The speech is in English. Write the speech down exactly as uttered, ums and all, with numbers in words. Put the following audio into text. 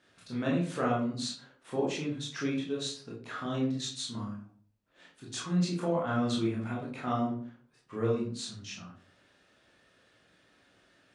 To many friends, fortune has treated us to the kindest smile. For twenty-four hours we have had a calm with brilliant sunshine.